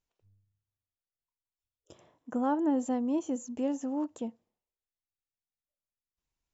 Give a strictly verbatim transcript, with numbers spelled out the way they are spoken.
главное за месяц в сберзвуке